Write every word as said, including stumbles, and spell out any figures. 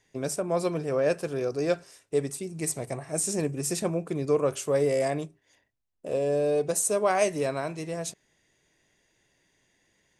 مثلا معظم الهوايات الرياضية هي بتفيد جسمك. انا حاسس ان البلاي ستيشن ممكن يضرك شوية يعني. أه بس هو عادي، انا عندي ليها